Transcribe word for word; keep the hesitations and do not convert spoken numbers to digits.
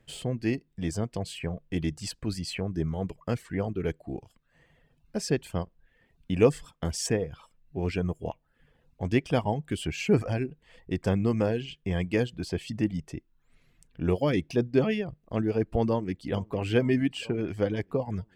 sonder les intentions et les dispositions des membres influents de la cour. À cette fin, il offre un cerf au jeune roi, en déclarant que ce cheval est un hommage et un gage de sa fidélité. Le roi éclate de rire en lui répondant mais qu'il n'a encore jamais vu de cheval à cornes.